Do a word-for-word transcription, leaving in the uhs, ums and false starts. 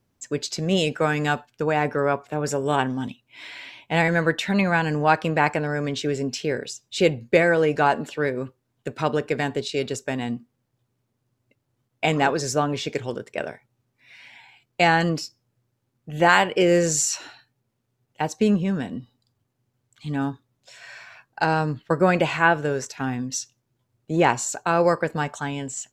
which to me, growing up the way I grew up, that was a lot of money. And I remember turning around and walking back in the room and she was in tears. She had barely gotten through the public event that she had just been in. And that was as long as she could hold it together. And that is, that's being human, you know. Um, we're going to have those times. Yes, I'll work with my clients